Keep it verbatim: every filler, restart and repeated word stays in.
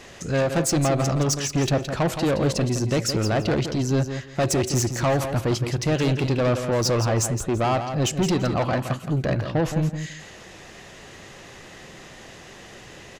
Äh, falls ihr mal was anderes gespielt habt, kauft ihr euch dann diese Decks oder leiht ihr euch diese? Falls ihr euch diese kauft, nach welchen Kriterien geht ihr dabei vor? Soll heißen, privat, äh, spielt ihr dann auch einfach irgendeinen Haufen